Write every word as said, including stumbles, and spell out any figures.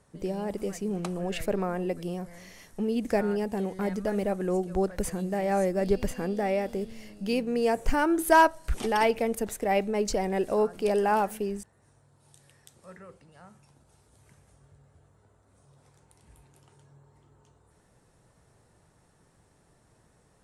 ਤਿਆਰ ਤੇ ਅਸੀਂ ਹੁਣ ਨੋਸ਼ फरमान लगे हाँ। उम्मीद करनी तुहानू अज दा मेरा व्लॉग बहुत पसंद आया होएगा। जे पसंद आया तो give me a thumbs up, like and subscribe my channel. Okay, अल्लाह हाफिज़। और रोटियां